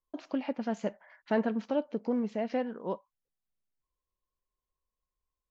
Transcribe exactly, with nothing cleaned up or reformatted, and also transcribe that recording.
في كل حتة فيها سرقة، فأنت المفترض تكون مسافر و